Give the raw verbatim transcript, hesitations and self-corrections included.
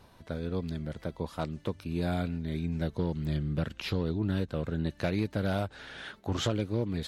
eta gero bertako jantokian egindako bertso eguna, eta horren karietara kursaleko